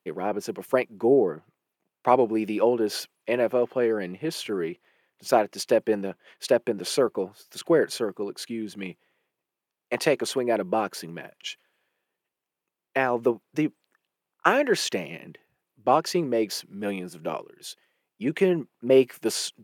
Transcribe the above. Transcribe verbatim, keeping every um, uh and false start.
Robinson, but Frank Gore, probably the oldest N F L player in history, decided to step in the step in the circle, the squared circle, excuse me, and take a swing at a boxing match. Now, the the I understand boxing makes millions of dollars. You can make the